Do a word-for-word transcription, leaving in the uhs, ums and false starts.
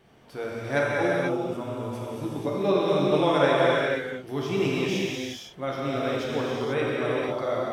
te heropenen van de voetbalclub. Omdat het een belangrijke voorziening is, waar ze niet alleen sport en bewegen, maar ook elkaar